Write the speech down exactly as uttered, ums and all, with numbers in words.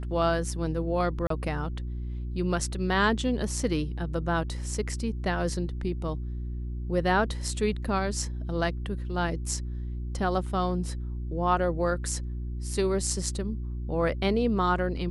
was when the war broke out, you must imagine a city of about sixty thousand people, without streetcars, electric lights, telephones, waterworks, sewer system, or any modern